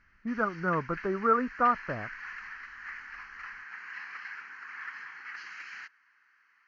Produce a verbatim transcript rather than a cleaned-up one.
You don't know, but they really thought that.